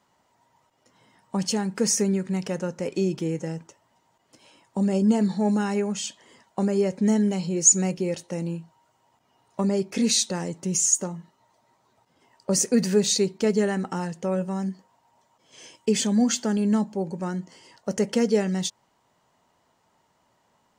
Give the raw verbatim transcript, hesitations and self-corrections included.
Atyánk, köszönjük neked a te ígédet, amely nem homályos, amelyet nem nehéz megérteni, amely kristálytiszta. Az üdvösség kegyelem által van, és a mostani napokban a te kegyelmes